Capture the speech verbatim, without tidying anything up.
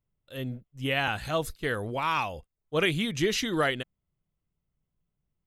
And, yeah, healthcare, wow. What a huge issue right now.